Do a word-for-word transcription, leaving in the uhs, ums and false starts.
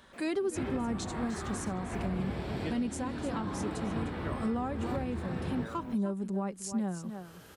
Gerda was obliged to rest herself again, when exactly opposite to her, a large raven came hopping over the white snow.